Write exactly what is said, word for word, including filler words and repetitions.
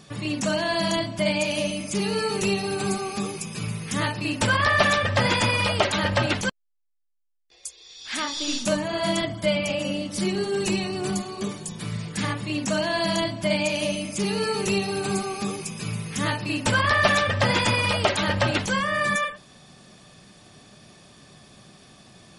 Happy birthday to you. Happy birthday. Happy birthday. Happy birthday to you. Happy birthday to you. Happy birthday. Happy birthday.